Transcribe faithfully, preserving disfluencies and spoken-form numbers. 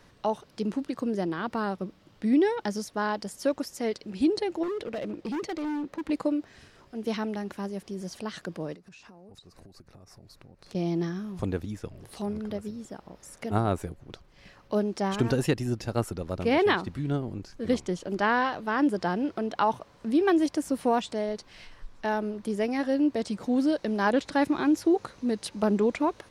auch dem Publikum sehr nahbare Bühne. Also es war das Zirkuszelt im Hintergrund oder im, hinter dem Publikum und wir haben dann quasi auf dieses Flachgebäude geschaut. Auf das große Glashaus dort. Genau. Von der Wiese aus. Von der Wiese aus, genau. Ah, sehr gut. Und da, stimmt, da ist ja diese Terrasse, da war dann genau, die Bühne. Und genau. Richtig, und da waren sie dann und auch, wie man sich das so vorstellt, ähm, die Sängerin Betty Kruse im Nadelstreifenanzug mit Bandeau-Top